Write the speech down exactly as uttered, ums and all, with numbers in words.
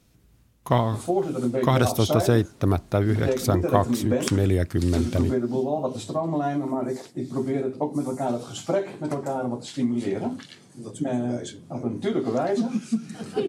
kaksitoista seitsemän kaksikymmentäyksi neljäkymmentä. Ik probeer de boel wel wat te stroomlijnen, maar ik, ik probeer het ook met elkaar, het gesprek met elkaar wat te stimuleren. Op natuurlijke wijze.